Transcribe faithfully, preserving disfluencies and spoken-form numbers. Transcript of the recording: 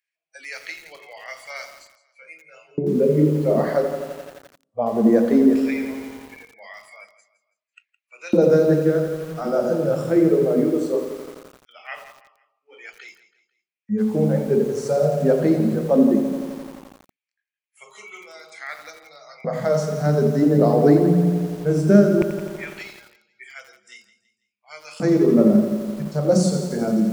اليقين والمعافاة، فإنه لن يؤتى أحد بعد اليقين خير من المعافاة. فدل ذلك على أن خير ما يرزق العبد هو اليقين، يكون عند الإنسان يقين في قلبه. فكلما تعلمنا عن محاسن هذا الدين العظيم نزداد يقينا بهذا الدين، وهذا خير لنا في التمسك بهذا الدين.